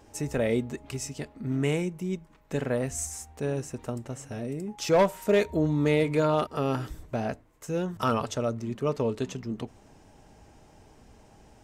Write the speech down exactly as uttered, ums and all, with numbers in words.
Si trade che si chiama Medidrest settantasei ci offre un mega uh, bet. Ah no, ce l'ha addirittura tolto e ci ha aggiunto